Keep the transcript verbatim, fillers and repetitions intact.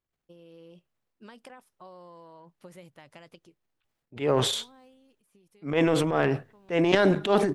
Eh, Minecraft o pues esta, Karate Kid. Dios, Estamos ahí, sí, estoy, menos mal. como, Tenían dos,